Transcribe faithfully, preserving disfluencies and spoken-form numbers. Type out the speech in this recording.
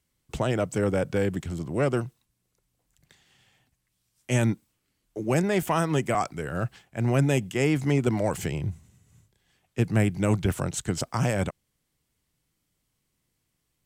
plane up there that day because of the weather. And when they finally got there and when they gave me the morphine, it made no difference because I had